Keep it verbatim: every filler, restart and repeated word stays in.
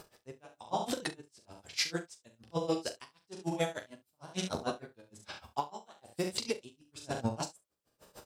They've got all the good stuff, shirts and polos, activewear, and fine leather goods, all at fifty to eighty percent less.